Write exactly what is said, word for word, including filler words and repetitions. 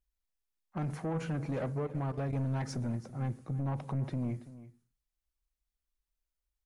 Unfortunately, I broke my leg in an accident and I could not continue.